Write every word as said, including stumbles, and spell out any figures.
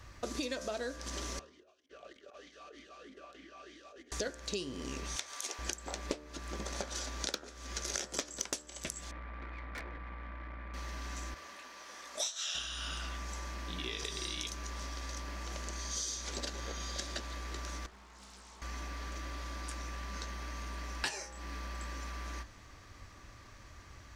A peanut butter. thirteen. Yay.